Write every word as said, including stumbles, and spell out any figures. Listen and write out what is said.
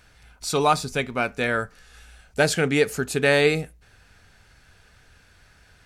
So lots to think about there. That's going to be it for today.